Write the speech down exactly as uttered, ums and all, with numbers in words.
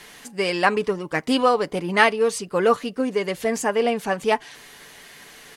del ámbito educativo, veterinario, psicológico y de defensa de la infancia